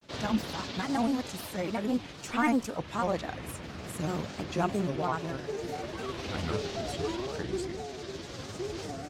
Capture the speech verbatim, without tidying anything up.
Don't stop, not knowing what to say, not even trying to apologize. So I jump in the water. I know this is crazy.